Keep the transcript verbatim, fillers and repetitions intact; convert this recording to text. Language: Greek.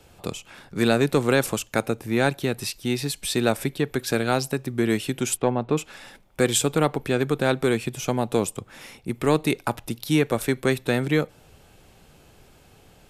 Δηλαδή το βρέφος κατά τη διάρκεια της κοίησης ψηλαφεί και επεξεργάζεται την περιοχή του στόματος περισσότερο από οποιαδήποτε άλλη περιοχή του σώματός του. Η πρώτη απτική επαφή που έχει το έμβριο